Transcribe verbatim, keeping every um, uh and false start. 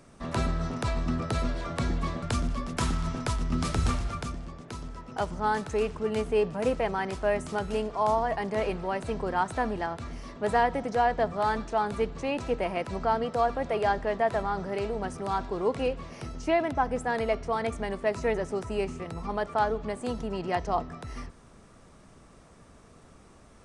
Afghan trade खुलने से बड़े पैमाने पर स्मगलिंग और अंडर इनवॉइसिंग को रास्ता मिला। वजारत तिजारत अफगान ट्रांजिट ट्रेड के तहत मुकामी तौर पर तैयार करदा तमाम घरेलू मसनूआत को रोके। Chairman Pakistan electronics manufacturers association Mohammad Farooq Naseem की मीडिया टॉक।